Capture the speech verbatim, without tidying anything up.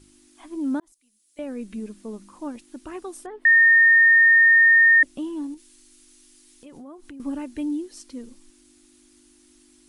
Heaven must be very beautiful, of course. The Bible says and it won't be what I've been used to.